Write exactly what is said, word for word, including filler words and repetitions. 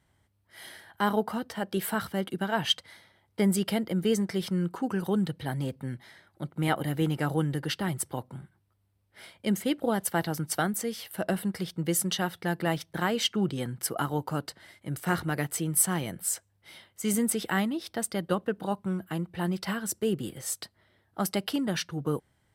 Arrokoth hat die Fachwelt überrascht, denn sie kennt im Wesentlichen kugelrunde Planeten und mehr oder weniger runde Gesteinsbrocken. Im Februar zweitausendzwanzig veröffentlichten Wissenschaftler gleich drei Studien zu Arrokoth im Fachmagazin Science. Sie sind sich einig, dass der Doppelbrocken ein planetares Baby ist, aus der Kinderstube